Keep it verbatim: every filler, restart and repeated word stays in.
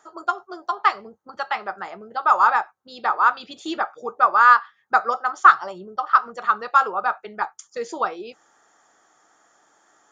มึงต้องมึงต้องแต่งมึงมึงจะแต่งแบบไหนมึงต้องแบบว่าแบบมีแบบว่ามีพิธีแบบพุทธแบบว่าแบบรดน้ำสังอะไรอย่างงี้มึงต้องทำมึงจะทำได้ป่ะหรือว่าแบบเป็นแบบสวยๆ